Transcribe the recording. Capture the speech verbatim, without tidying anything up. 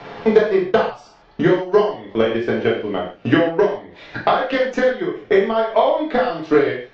that it does. You're wrong, ladies and gentlemen. You're wrong. I can tell you, in my own country,